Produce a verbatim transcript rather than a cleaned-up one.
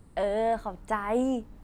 เออขอบใจ